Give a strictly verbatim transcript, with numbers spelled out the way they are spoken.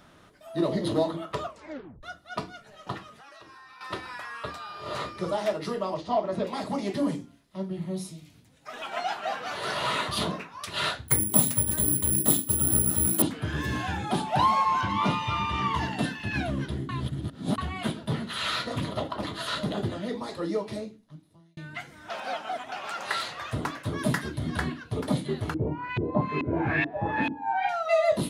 You know, he was walking. Because I had a dream I was talking. I said, Mike, what are you doing? I'm rehearsing. Hey, Mike, are you okay? I'm fine.